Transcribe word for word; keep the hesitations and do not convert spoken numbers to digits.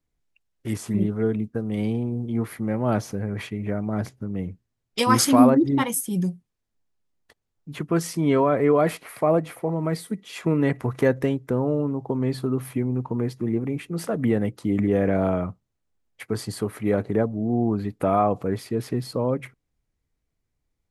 Esse livro eu li também e o filme é massa, eu achei já massa também. Eu E achei fala muito de, parecido. tipo assim, eu, eu acho que fala de forma mais sutil, né? Porque até então, no começo do filme, no começo do livro, a gente não sabia, né, que ele era, tipo assim, sofria aquele abuso e tal, parecia ser só, tipo,